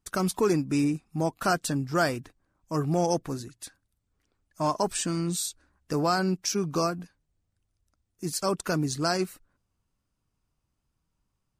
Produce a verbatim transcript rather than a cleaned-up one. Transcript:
outcomes couldn't be more cut and dried or more opposite. Our options, the one true God, its outcome is life,